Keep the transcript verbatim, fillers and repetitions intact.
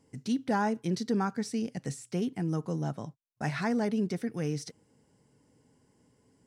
a deep dive into democracy at the state and local level by highlighting different ways to